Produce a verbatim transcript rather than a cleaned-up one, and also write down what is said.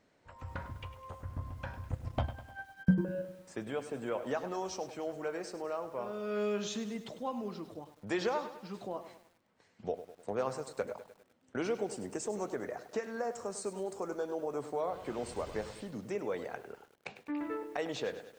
C'est dur, c'est dur. Yarno, champion, vous l'avez ce mot-là ou pas? euh, J'ai les trois mots, je crois. Déjà? Je crois. Bon, on verra ça tout à l'heure. Le jeu continue. Question de vocabulaire. Quelle lettre se montre le même nombre de fois que l'on soit perfide ou déloyal? Allez, Michel.